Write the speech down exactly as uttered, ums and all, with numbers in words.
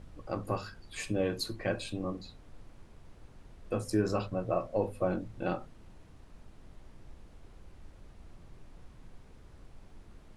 einfach schnell zu catchen und dass diese Sachen halt da auffallen, ja.